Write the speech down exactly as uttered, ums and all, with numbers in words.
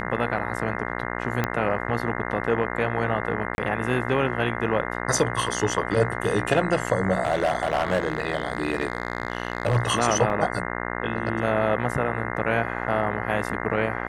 اقتصادك على حسب انت كنت بتشوف انت في مصر كنت هتقبض كام وهنا هتقبض كام، يعني زي دول الخليج دلوقتي. حسب تخصصك. لا الكلام ده في على على العمالة اللي هي العادية دي، انما لا التخصصات لا لا لا لا. ال- مثلا انت رايح محاسب، رايح